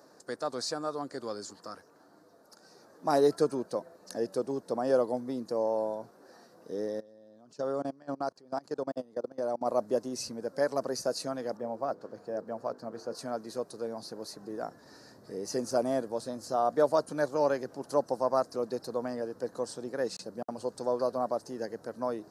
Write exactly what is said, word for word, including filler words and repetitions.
Aspettato e sei andato anche tu ad esultare. Ma hai detto tutto, hai detto tutto, ma io ero convinto, eh, non ci avevo nemmeno un attimo, anche domenica, domenica eravamo arrabbiatissimi per la prestazione che abbiamo fatto, perché abbiamo fatto una prestazione al di sotto delle nostre possibilità, eh, senza nervo, senza... abbiamo fatto un errore che purtroppo fa parte, l'ho detto domenica, del percorso di crescita, abbiamo sottovalutato una partita che per noi